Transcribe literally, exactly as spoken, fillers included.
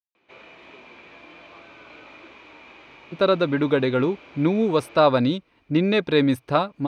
ನಂತರದ ಬಿಡುಗಡೆಗಳು: ನುವ್ವು ವಾಸ್ತವಾನಿ, ನಿನ್ನೆ ಪ್ರೇಮಿಸ್ಥ